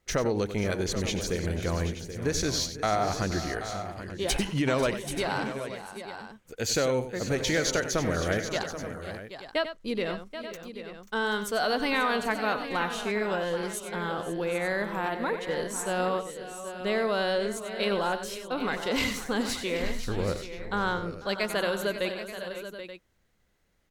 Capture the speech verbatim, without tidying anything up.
trouble looking at this mission statement and going, this is a hundred years. Yeah. You know, like, yeah. yeah. So, but you got to start somewhere, right? Yeah. Right? Yep, you do. Yep, you do. Um, so the other thing I want to talk about last year was uh, where had marches. So there was a lot of marches last year. For what? Um, like I said, it was the big.